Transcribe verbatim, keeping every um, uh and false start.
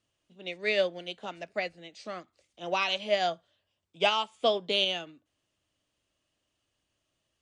keeping it real when it comes to President Trump. And why the hell y'all so damn